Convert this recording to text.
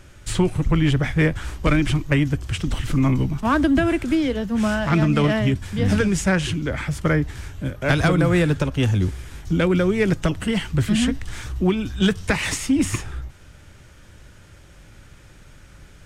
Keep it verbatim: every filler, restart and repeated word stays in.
سوق كليه بحثيه وراني باش نقيدك باش تدخل في المنظومه. وعندهم دور كبير هذوما عندهم يعني دور كبير. هذا المساج حسب رايي الاولويه للتلقيح اليوم. الاولويه للتلقيح ما في شك وللتحسيس